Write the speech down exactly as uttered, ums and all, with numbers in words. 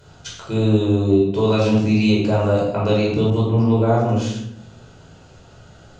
que toda a gente diria que anda, andaria pelos últimos lugares, mas